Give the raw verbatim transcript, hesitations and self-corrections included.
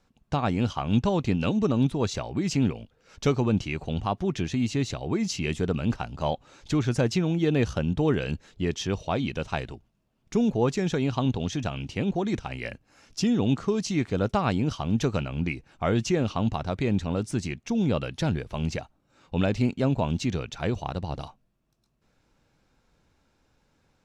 大银行到底能不能做小微金融？这个问题恐怕不只是一些小微企业觉得门槛高，就是在金融业内很多人也持怀疑的态度。中国建设银行董事长田国立坦言，金融科技给了大银行这个能力，而建行把它变成了自己重要的战略方向。我们来听央广记者柴华的报道。